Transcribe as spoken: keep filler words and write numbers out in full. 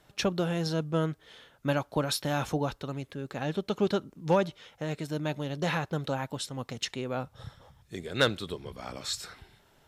csapdahelyzetben, mert akkor azt te elfogadtad, amit ők állítottak róla, vagy elkezded megmondani, de hát nem találkoztam a kecskével. Igen, nem tudom a választ.